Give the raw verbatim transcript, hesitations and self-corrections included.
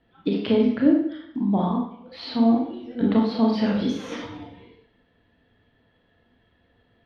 et quelques mois sont dans son service.